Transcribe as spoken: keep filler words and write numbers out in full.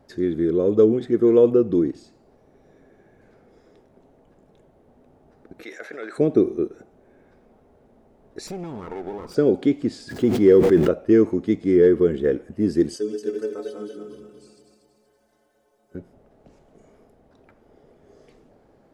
Escreveu Lauda um, escreveu Lauda dois. Porque, afinal de contas, se não há revelação, o que, que, que, que é o Pentateuco, o que, que é o Evangelho? Diz ele, são interpretações.